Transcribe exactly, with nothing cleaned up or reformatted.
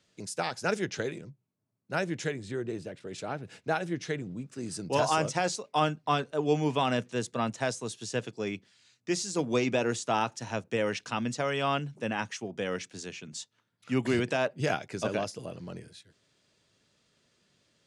stocks, not if you're trading them. Not if you're trading zero days expiration option. Not if you're trading weeklies in well, Tesla. Well, on Tesla, on on we'll move on after this, but on Tesla specifically, this is a way better stock to have bearish commentary on than actual bearish positions. You agree with that? Yeah, because okay. I lost a lot of money this year.